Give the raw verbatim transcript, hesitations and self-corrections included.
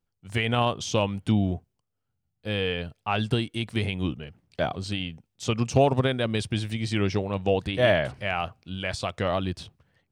venner, som du øh, aldrig ikke vil hænge ud med. Ja. Altså, så du tror du på den der med specifikke situationer, hvor det ja. ikke er ladsiggørligt?